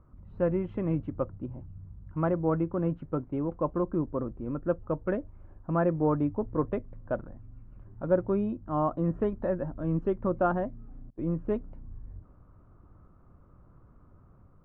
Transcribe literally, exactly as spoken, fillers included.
शरीर से नहीं चिपकती है, हमारे बॉडी को नहीं चिपकती है, वो कपड़ों के ऊपर होती है। मतलब कपड़े हमारे बॉडी को प्रोटेक्ट कर रहे हैं। अगर कोई इंसेक्ट इंसेक्ट होता है तो इंसेक्ट